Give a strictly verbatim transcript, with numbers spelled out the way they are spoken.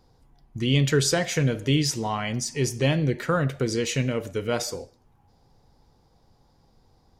The intersection of these lines is then the current position of the vessel.